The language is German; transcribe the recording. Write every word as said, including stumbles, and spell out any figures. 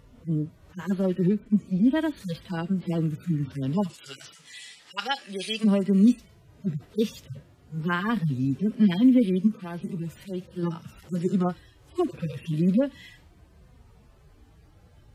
Da sollte höchstens jeder das Recht haben, sein Gefühl freien Lauf zu lassen. Aber wir reden heute nicht über echte, wahre Liebe. Nein, wir reden quasi über Fake Love, also über vorgetäuschte Liebe.